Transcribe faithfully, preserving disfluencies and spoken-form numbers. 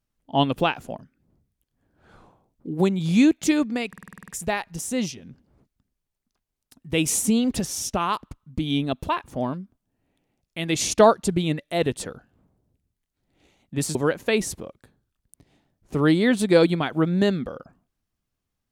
on the platform. When YouTube makes that decision, they seem to stop being a platform and they start to be an editor. This is over at Facebook. Three years ago, you might remember,